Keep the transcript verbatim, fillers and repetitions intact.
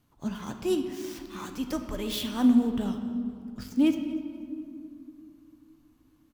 और हाथी हाथी तो परेशान हो उठा। उसने